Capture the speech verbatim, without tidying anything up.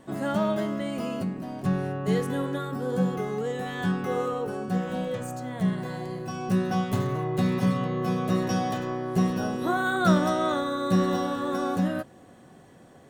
calling me. There's no number to where I'm going this time. I wonder